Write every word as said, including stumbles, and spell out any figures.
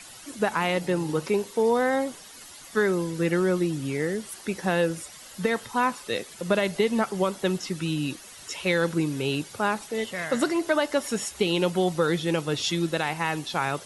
that I had been looking for for literally years, because they're plastic, but I did not want them to be terribly made plastic. Sure. I was looking for like a sustainable version of a shoe that I had in childhood.